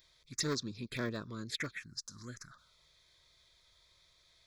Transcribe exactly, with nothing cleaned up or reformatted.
He tells me he carried out my instructions to the letter.